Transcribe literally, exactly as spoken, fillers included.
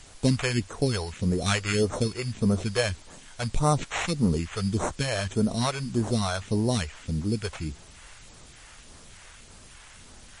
Dante recoiled from the idea of so infamous a death, and passed suddenly from despair to an ardent desire for life and liberty.